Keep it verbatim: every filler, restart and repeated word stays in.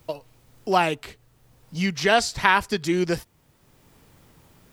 like, you just have to do the